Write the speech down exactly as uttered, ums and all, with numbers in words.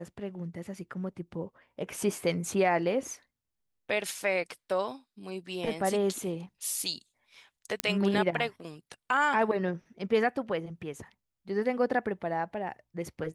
Las preguntas así como tipo existenciales, Perfecto, muy ¿te bien. Sí, que- parece? sí. Te tengo una Mira. pregunta. Ah, Ah, bueno, empieza tú pues, empieza. Yo te tengo otra preparada para después